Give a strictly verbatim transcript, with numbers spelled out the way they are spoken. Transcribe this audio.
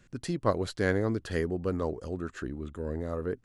The teapot was standing on the table, but no elder tree was growing out of it.